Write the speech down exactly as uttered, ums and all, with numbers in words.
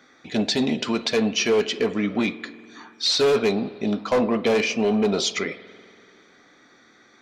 He continued to attend church every week, serving in congregational ministry.